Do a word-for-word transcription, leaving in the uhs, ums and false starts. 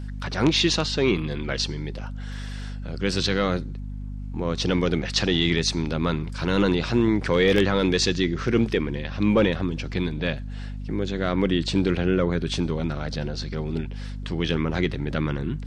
가장 시사성이 있는 말씀입니다. 그래서 제가 뭐 지난번에도 몇 차례 얘기를 했습니다만 가난한 이 한 교회를 향한 메시지 흐름 때문에 한 번에 하면 좋겠는데 뭐 제가 아무리 진도를 하려고 해도 진도가 나가지 않아서 오늘 두 구절만 하게 됩니다만은